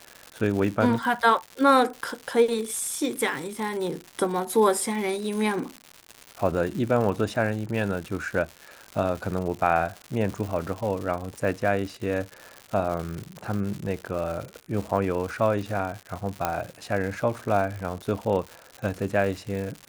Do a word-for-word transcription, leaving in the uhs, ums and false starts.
所以我一般嗯，好的，那可可以细讲一下你怎么做虾仁意面吗？好的，一般我做虾仁意面呢，就是，呃，可能我把面煮好之后，然后再加一些，嗯，他们那个用黄油烧一下，然后把虾仁烧出来，然后最后，呃，再加一些